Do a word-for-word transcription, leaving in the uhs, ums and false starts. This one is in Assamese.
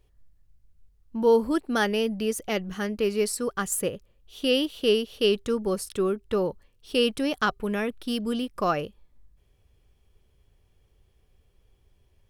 বহুত মানে ডিজএডভাণ্টেজেচো আছে সেই সেই সেইটো বস্তুৰ ত' সেইটোৱে আপোনাৰ কি বুলি কয়